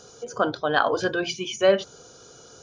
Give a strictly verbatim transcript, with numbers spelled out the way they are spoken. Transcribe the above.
Kontrolle, außer durch sich selbst.